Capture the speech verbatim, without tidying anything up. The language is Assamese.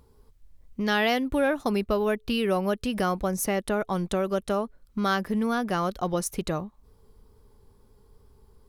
নাৰায়ণপুৰৰ সমীপৱৰ্তী ৰঙতি গাঁও পঞ্চায়তৰ অন্তৰ্গত মাঘনোৱা গাঁৱত অৱস্থিত